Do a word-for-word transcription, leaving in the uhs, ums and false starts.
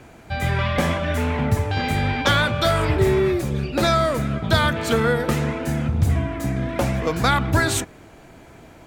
I don't need no doctor for my prescription.